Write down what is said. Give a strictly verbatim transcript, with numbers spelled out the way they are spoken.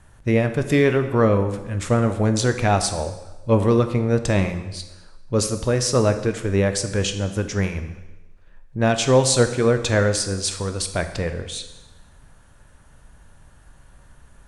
The amphitheater grove in front of Windsor Castle, overlooking the Thames, was the place selected for the exhibition of the Dream. Natural circular terraces for the spectators.